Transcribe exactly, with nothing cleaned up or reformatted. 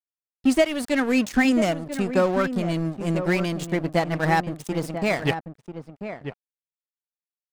He said he was going to retrain them to go working in, in the green industry, but that never happened because he doesn't care. Yeah. Yeah.